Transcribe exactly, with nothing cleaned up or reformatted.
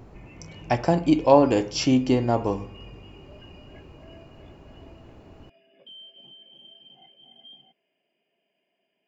I can't eat All The Chigenabe